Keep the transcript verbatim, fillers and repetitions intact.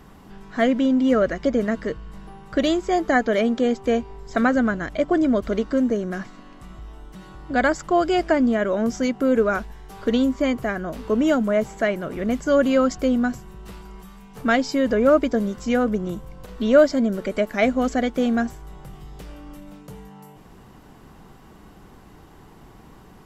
廃便利用だけでなく、クリーンセンターと連携して様々なエコにも取り組んでいます。ガラス工芸館にある温水プールは、クリーンセンターのゴミを燃やす際の余熱を利用しています。毎週土曜日と日曜日に利用者に向けて開放されています。